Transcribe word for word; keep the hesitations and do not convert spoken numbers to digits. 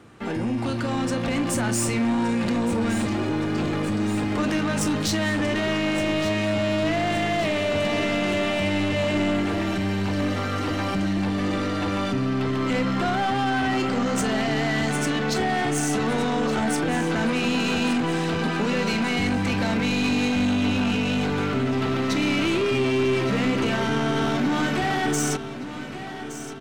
Qualunque cosa pensassimo in due poteva succedere. E poi cos'è successo? Aspettami, oppure dimenticami. Ci rivediamo adesso.